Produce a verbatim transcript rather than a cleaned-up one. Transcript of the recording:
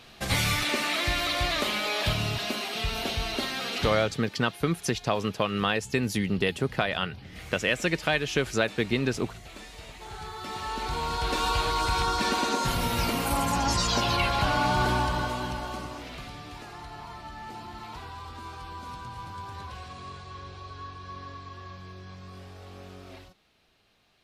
Steuert mit knapp fünfzigtausend Tonnen Mais den Süden der Türkei an. Das erste Getreideschiff seit Beginn des Ukraine